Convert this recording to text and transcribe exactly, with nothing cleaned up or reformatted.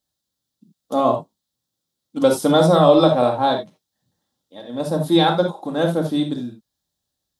اه، بس مثلا هقول لك على حاجه. يعني مثلا في عندك الكنافه في